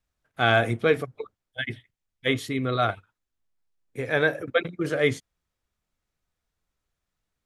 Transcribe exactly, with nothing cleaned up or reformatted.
Uh, he played for A C Milan. Yeah, and uh, when he was at A C,